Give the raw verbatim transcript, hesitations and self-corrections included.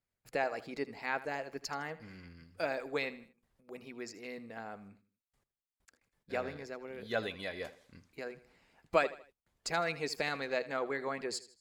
that. Like he didn't have that at the time. Mm. Uh, when when he was in um, Yelling, uh, is that what it is? Yelling, yeah, yeah. Mm. Yelling. But telling his family that, no, we're going to